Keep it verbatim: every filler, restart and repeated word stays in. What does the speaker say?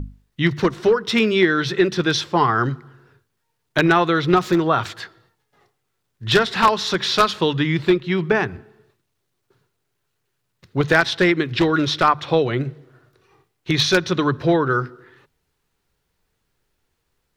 You've put fourteen years into this farm, and now there's nothing left. Just how successful do you think you've been? With that statement, Jordan stopped hoeing. He said to the reporter,